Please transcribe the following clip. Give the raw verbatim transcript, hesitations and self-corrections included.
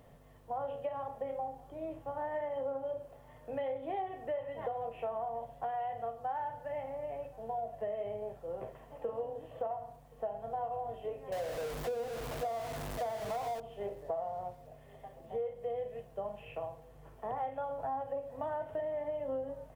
Moi je gardais mon petit frère, mais j'ai bu dans le champ, un homme avec mon père. Tout ça, ça ne m'arrangeait guère, tout ça, ça ne m'arrangeait pas. J'ai bu dans le champ, un homme avec ma père.